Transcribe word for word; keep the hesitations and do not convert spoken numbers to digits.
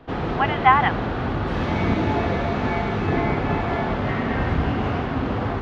What is Adam?